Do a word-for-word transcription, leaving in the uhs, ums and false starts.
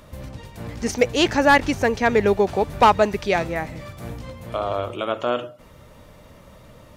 जिसमें एक हजार की संख्या में लोगों को पाबंद किया गया है। लगातार